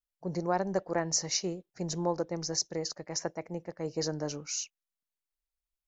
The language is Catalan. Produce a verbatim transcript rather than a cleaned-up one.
Continuaren decorant-se així fins molt de temps després que aquesta tècnica caigués en desús.